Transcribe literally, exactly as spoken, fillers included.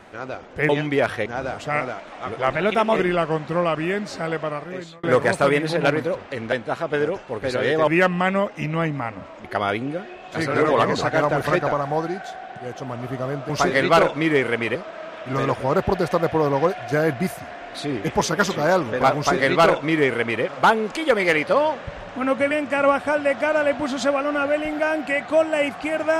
Nada. Peña. Un viaje. Nada, o sea, nada. La, la pelota Modric la controla bien, sale para arriba. Y no lo que ha estado bien es el árbitro en ventaja, Pedro, porque pero se lleva día en mano y no hay mano. Y Camavinga. Sí, creo que la saca muy franca para Modric y ha hecho magníficamente. Para que el V A R mire y remire. Y lo de los jugadores protestando por los goles ya es bici. Sí. Es por si acaso sí. cae algo. Para, para que el V A R mire y remire. Banquillo, Miguelito. Bueno, qué bien Carvajal de cara, le puso ese balón a Bellingham, que con la izquierda